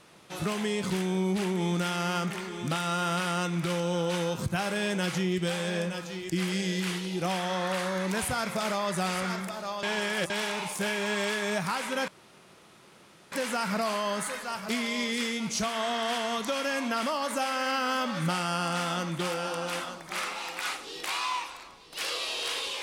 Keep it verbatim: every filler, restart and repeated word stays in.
رو میخونم من دختر نجیب ایران سرفرازم، ارث حضرت زهراست این چادر نمازم. من دختر